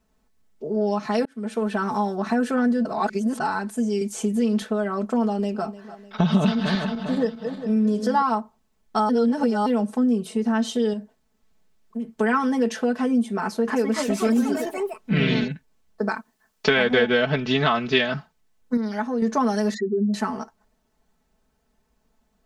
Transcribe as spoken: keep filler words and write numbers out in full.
我还有什么受伤？哦，我还有受伤就老啊，自己骑自行车，然后撞到那个以前就是嗯你知道呃那会有那种风景区，它是嗯不让那个车开进去嘛，所以它有个石墩子，嗯，对吧？然后对对对，很经常见。嗯，然后我就撞到那个石墩子上了。